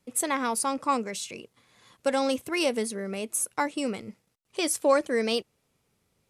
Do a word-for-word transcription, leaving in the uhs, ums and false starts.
in a house on Congress Street, but only three of his roommates are human. His fourth roommate